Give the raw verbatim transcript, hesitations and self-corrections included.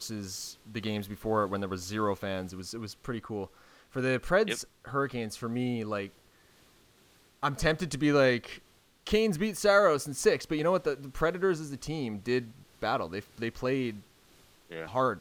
versus the games before when there was zero fans. It was it was pretty cool. For the Preds yep. Hurricanes, for me, like, I'm tempted to be like, Canes beat Saros in six, but you know what? The, the Predators as a team did battle. They they played yeah. hard